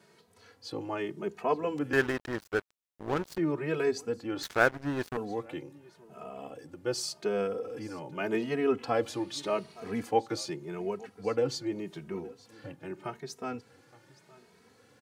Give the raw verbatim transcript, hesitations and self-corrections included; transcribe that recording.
So my, my problem with the elite is that once you realize that your strategy is not working, uh, the best, uh, you know, managerial types would start refocusing, you know, what, what else we need to do. Right. And Pakistan